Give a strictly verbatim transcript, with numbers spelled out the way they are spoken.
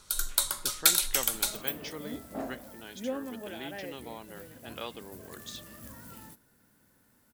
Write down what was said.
The French government eventually recognized her with the Legion of Honor and other awards.